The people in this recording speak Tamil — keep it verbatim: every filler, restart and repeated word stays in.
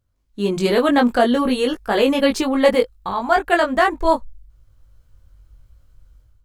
இன்றிரவு நம் கல்லூரியில் கலை நிகழ்ச்சி உள்ளது, அமர்க்களம்தான் போ!